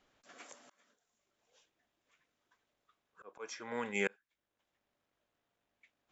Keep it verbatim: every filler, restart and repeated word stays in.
а почему нет